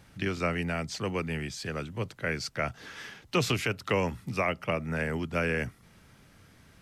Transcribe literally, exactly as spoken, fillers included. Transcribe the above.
studio zavináč slobodný vysielač bodka es ká. To sú všetko základné údaje